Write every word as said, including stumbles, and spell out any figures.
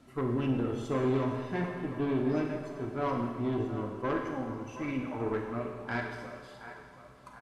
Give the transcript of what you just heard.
for Windows. So you'll have to do Linux development using a virtual machine or remote access.